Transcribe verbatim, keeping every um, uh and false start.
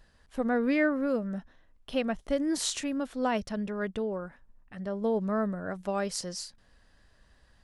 From a rear room came a thin stream of light under a door, and a low murmur of voices.